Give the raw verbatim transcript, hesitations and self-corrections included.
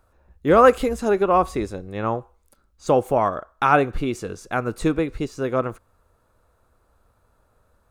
The L A Kings had a good offseason, you know, so far, adding pieces. And the two big pieces they got in